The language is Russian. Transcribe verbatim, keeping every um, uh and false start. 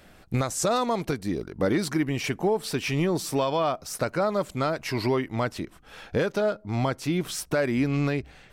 На самом-то деле Борис Гребенщиков сочинил слова Стаканов на чужой мотив. Это мотив старинной